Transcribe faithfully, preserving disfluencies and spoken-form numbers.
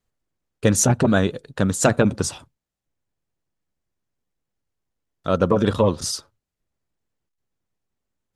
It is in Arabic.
كان الساعة كام كان الساعة كام بتصحى؟ اه، ده بدري خالص.